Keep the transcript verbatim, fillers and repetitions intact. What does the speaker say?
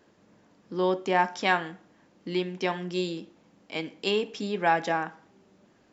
Low Thia Khiang Lim Tiong Ghee and A P Rajah